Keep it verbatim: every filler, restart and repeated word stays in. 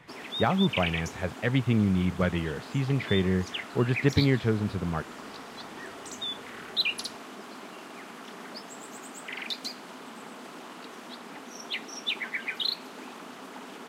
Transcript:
Yahoo Finance has everything you need, whether you're a seasoned trader or just dipping your toes into the market.